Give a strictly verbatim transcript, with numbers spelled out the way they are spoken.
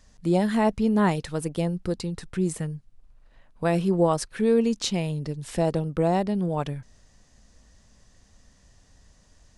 the unhappy knight was again put into prison, where he was cruelly chained and fed on bread and water.